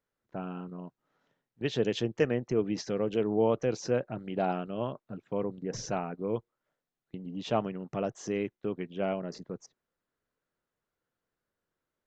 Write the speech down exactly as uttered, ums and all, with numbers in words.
Invece recentemente ho visto Roger Waters a Milano, al Forum di Assago, quindi diciamo in un palazzetto che già è una situazione.